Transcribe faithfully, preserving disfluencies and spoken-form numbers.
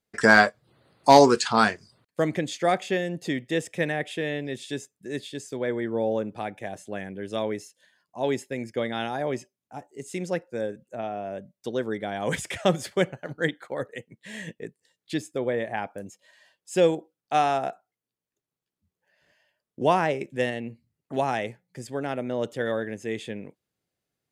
that all the time. From construction to disconnection, it's just it's just the way we roll in podcast land. There's always always things going on. I always I, it seems like the uh, delivery guy always comes when I'm recording. It's just the way it happens. So uh, why then? Why? Because we're not a military organization.